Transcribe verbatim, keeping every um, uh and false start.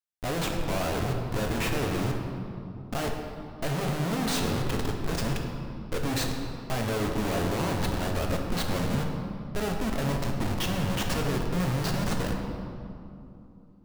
I was replied, rather shortly, I, I don't know, sir, just at present. At least, I know who I was when I got up this morning, but I think I must have been changed several things since then.